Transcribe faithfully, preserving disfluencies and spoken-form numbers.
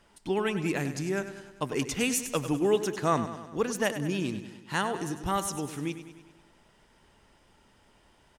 Exploring the idea of a taste of the world to come. What does that mean? How is it possible for me